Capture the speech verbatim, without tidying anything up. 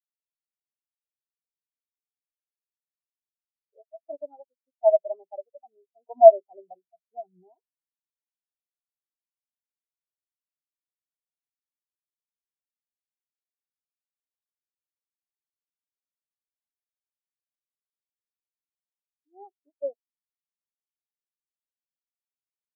Estos creo que no los he escuchado, pero me parece que también son como de calendarización, ¿no? Ah, súper.